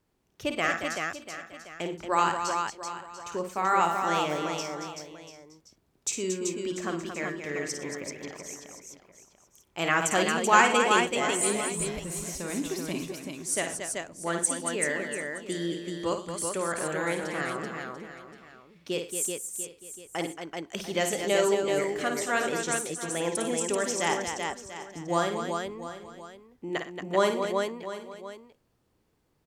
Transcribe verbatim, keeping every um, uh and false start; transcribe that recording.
kidnapped, and brought to a far-off land to become characters in fairy tales. And I'll tell you why they think this. This is so interesting. So, once a year, the bookstore owner in town gets, an, an, an, he doesn't know where it comes from, it just it lands on his doorstep. One, one, one, one,